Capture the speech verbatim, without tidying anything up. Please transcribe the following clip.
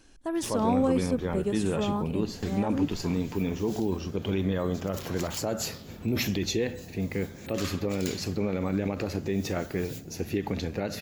Foarte mult probleme în prima repriză, dar și condus. N-am putut să ne impunem jocul, jucătorii mei au intrat relaxați, nu știu de ce, fiindcă toate săptămânile, săptămânile le-am atras atenția că să fie concentrați.